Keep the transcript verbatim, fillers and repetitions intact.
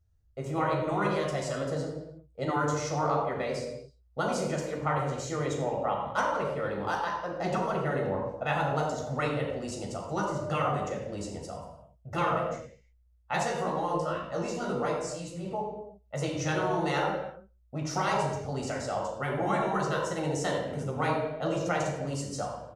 If you are ignoring anti-Semitism in order to shore up your base, let me suggest that your party has a serious moral problem. I don't want to hear anymore. I, I, I don't want to hear anymore about how the left is great at policing itself. The left is garbage at policing itself. Garbage. I've said for a long time, at least when the right sees people, as a general matter, we try to police ourselves, right? Roy Moore is not sitting in the Senate because the right at least tries to police itself.